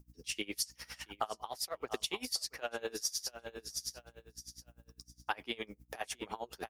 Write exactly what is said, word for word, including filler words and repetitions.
the Chiefs. Um, I'll start with the Chiefs because I can Patrick Mahomes with